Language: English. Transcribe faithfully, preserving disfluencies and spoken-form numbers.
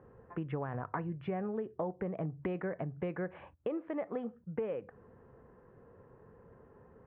Be Joanna, are you generally open and bigger and bigger, infinitely big?